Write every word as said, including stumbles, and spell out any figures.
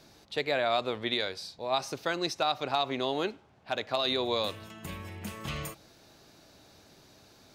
Check out our other videos, or ask the friendly staff at Harvey Norman how to colour your world.